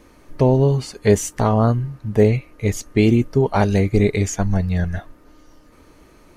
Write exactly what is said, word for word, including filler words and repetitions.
Todos estaban de espíritu alegre esa mañana.